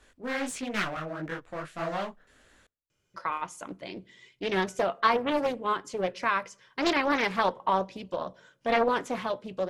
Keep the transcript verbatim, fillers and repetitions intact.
Where is he now, I wonder, poor fellow? Across something, you know, so I really want to attract, I mean, I want to help all people, but I want to help people that